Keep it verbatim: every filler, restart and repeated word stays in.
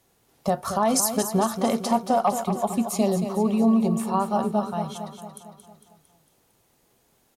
Der Preis wird nach der Etappe auf dem offiziellen Podium dem Fahrer überreicht.